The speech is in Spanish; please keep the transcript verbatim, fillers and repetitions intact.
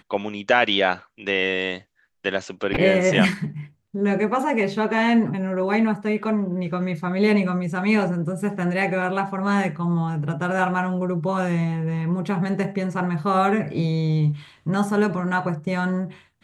comunitaria de, de la Eh, supervivencia. lo que pasa es que yo acá en, en Uruguay no estoy con, ni con mi familia ni con mis amigos, entonces tendría que ver la forma de como de tratar de armar un grupo de, de muchas mentes piensan mejor y no solo por una cuestión